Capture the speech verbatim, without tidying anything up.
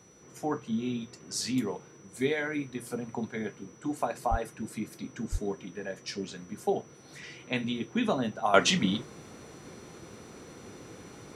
forty-eight, zero. Very different compared to two fifty-five, two fifty, two forty that I've chosen before. And the equivalent R G B